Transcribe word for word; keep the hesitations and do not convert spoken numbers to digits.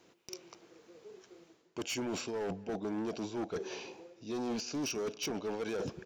почему слава богу нету звука я не слышу о чем говорят